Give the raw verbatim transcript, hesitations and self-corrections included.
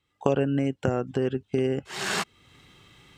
করেননি তাদেরকে